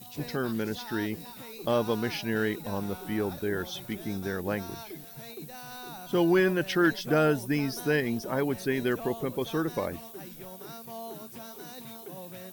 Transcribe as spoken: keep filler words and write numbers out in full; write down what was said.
long-term ministry of a missionary on the field there, speaking their language. So when the church does these things, I would say they're Pro Pimpo certified.